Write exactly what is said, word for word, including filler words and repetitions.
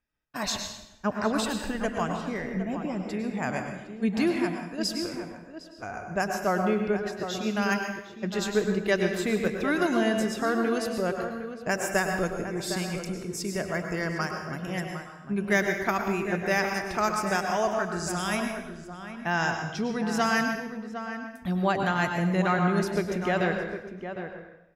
Gosh, I, I wish I'd put it up on here. Maybe I do have it. We do have this book. Uh, that's our new book that she and I have just written together too. But Through the Lens is her newest book. That's that book that you're seeing. If you can see that right there in my, my hand, you can grab your copy of that. It talks about all of her design, uh, jewelry design, and whatnot. And then our newest book together.